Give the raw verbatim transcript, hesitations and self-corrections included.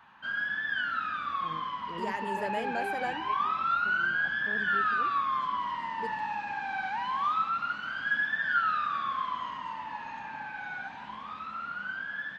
آه، يعني انت يعني بتاخدي زمان بالك مثلا. ازاي في الافكار دي وكده؟ بت...